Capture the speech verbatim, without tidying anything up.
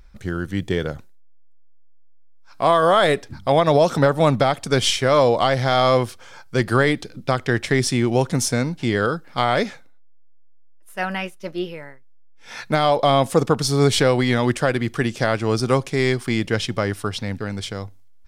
peer-reviewed data. All right. I want to welcome everyone back to the show. I have the great Doctor Tracy Wilkinson here. Hi. So nice to be here. Now, uh, for the purposes of the show, we you know we try to be pretty casual. Is it okay if we address you by your first name during the show?